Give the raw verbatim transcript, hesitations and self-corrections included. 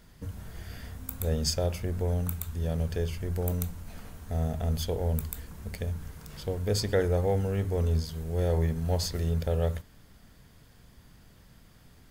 the insert ribbon, the annotate ribbon, uh, and so on. Okay, so basically the home ribbon is where we mostly interact.